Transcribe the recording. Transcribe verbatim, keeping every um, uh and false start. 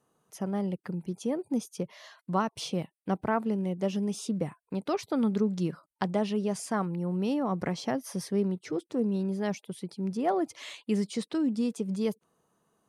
эмоциональной компетентности вообще, направленные даже на себя. Не то, что на других, а даже я сам не умею обращаться со своими чувствами, я не знаю, что с этим делать. И зачастую дети в детстве